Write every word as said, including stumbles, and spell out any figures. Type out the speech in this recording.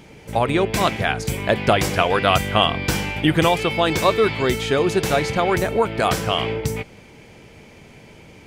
audio podcast at dice tower dot com. You can also find other great shows at dice tower network dot com.